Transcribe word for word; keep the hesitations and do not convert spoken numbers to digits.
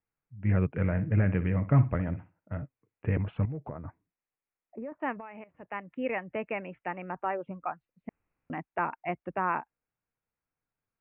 vihatut eläin, eläinten vihan kampanjan ää, teemassa mukana. Jossain vaiheessa tämän kirjan tekemistä, niin mä tajusin kanssa sen, että, että tämä